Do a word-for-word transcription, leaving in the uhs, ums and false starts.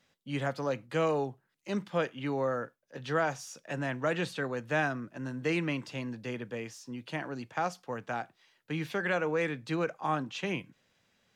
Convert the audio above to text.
you'd have to like go input your address and then register with them, and then they maintain the database, and you can't really passport that. But you figured out a way to do it on chain.